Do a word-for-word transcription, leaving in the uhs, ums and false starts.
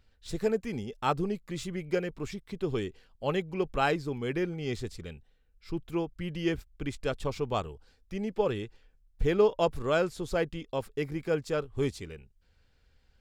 সেখানে তিনি আধুনিক কৃষিবিজ্ঞানে প্রশিক্ষিত হয়ে অনেকগুলো প্রাইজ ও মেডেল নিয়ে এসেছিলেন। সূত্র পিডিএফ, পৃষ্ঠা ছশো বারো। তিনি পরে ফেলো of royal society of agriculture হয়েছিলেন।